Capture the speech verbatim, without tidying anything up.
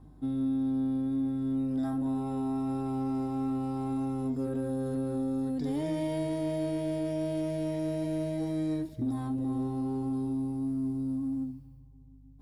Namo Gurudev Namo.